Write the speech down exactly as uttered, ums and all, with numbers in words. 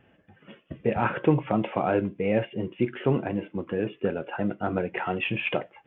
Beachtung fand vor allem Bayers Entwicklung eines Modells der lateinamerikanischen Stadt.